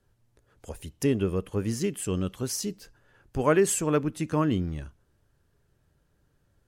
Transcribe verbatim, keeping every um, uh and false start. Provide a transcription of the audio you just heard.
Profitez de votre visite sur notre site pour aller sur la boutique en ligne.